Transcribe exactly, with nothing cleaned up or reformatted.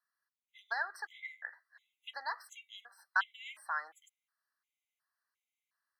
Hello to the next signs.